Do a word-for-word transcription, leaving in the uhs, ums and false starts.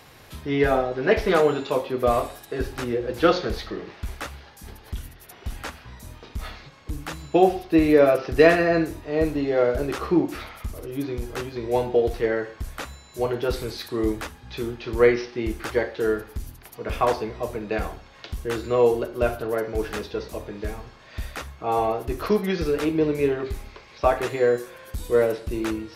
The, uh, the next thing I wanted to talk to you about is the adjustment screw. Both the uh, sedan and, and the uh, and the coupe are using are using one bolt here, one adjustment screw to to raise the projector or the housing up and down. There's no left and right motion; it's just up and down. Uh, the coupe uses an eight millimeter socket here, whereas the